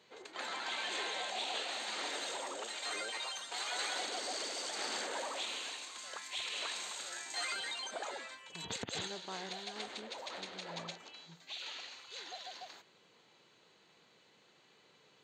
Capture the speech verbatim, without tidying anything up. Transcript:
Ja, dabei dann halt nichts.